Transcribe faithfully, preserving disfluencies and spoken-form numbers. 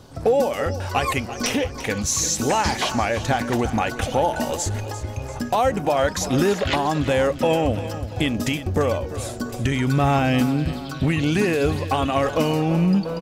Or I can kick and slash my attacker with my claws. Aardvarks live on their own in deep burrows. Do you mind? We live on our own.